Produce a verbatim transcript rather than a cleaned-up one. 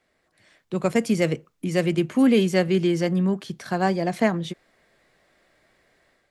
Donc, en fait, ils avaient, ils avaient des poules et ils avaient les animaux qui travaillent à la ferme.